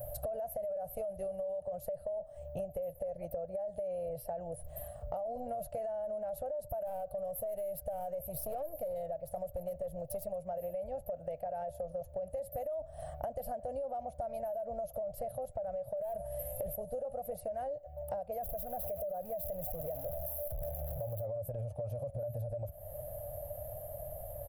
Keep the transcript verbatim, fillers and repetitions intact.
con la celebración de un nuevo Consejo Interterritorial de Salud. Aún nos quedan unas horas para conocer esta decisión, que la que estamos pendientes muchísimos madrileños por de cara a esos dos puentes, pero antes, Antonio, vamos también a dar unos consejos para mejorar el futuro profesional a aquellas personas que todavía estén estudiando. Vamos a conocer esos consejos, pero antes hacemos